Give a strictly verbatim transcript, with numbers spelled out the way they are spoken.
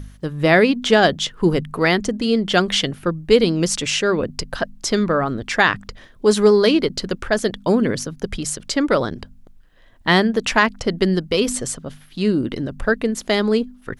The very judge who had granted the injunction forbidding Mister Sherwood to cut timber on the tract was related to the present owners of the piece of timberland, and the tract had been the basis of a feud in the Perkins family for